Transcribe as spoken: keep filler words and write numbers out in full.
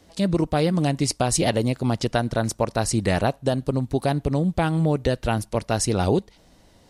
berupaya mengantisipasi adanya kemacetan transportasi darat dan penumpukan penumpang moda transportasi laut